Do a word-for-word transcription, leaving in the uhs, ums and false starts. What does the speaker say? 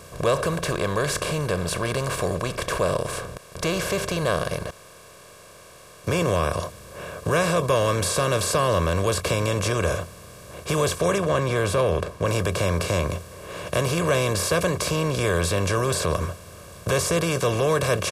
Welcome to Immerse Kingdoms reading for week twelve, day fifty-nine. Meanwhile, Rehoboam, son of Solomon, was king in Judah. He was forty-one years old when he became king, and he reigned seventeen years in Jerusalem, the city the Lord had